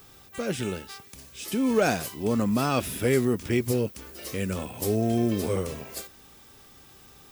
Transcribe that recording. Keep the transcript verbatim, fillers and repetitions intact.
specialist. Stu Rat, one of my favorite people in the whole world.